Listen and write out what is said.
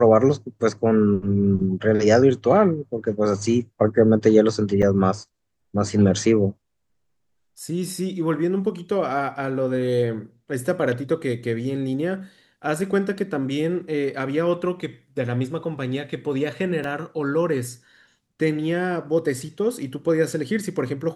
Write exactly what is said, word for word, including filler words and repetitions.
probarlos pues con realidad virtual, porque pues así prácticamente ya lo sentirías más, más inmersivo. Sí, sí, y volviendo un poquito a, a lo de este aparatito que, que vi en línea, haz de cuenta que también eh, había otro que de la misma compañía que podía generar olores. Tenía botecitos y tú podías elegir si, por ejemplo,